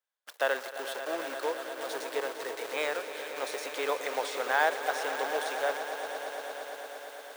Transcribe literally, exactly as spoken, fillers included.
el discurso público, no sé si quiero entretener, no sé si quiero emocionar haciendo música.